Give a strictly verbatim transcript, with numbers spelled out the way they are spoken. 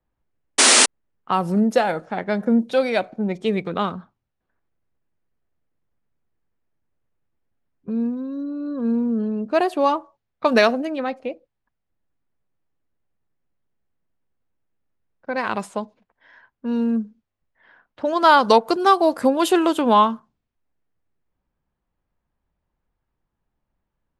아, 문자 역할. 약간 금쪽이 같은 느낌이구나. 음, 음, 음. 그래, 좋아. 그럼 내가 선생님 할게. 그래, 알았어. 음, 동훈아, 너 끝나고 교무실로 좀 와.